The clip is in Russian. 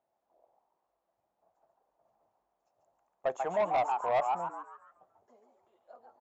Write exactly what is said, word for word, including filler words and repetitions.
Почему у нас классный?